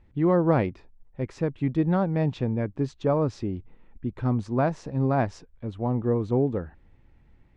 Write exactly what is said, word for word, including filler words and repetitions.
You are right, except you did not mention that this jealousy becomes less and less as one grows older.